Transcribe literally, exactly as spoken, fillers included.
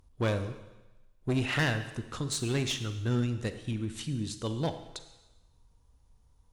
Well, we have the consolation of knowing that he refused the lot.